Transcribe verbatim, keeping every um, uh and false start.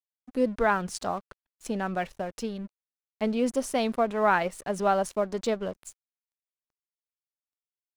good brown stock, see number thirteen, and use the same for the rice as well as for the giblets.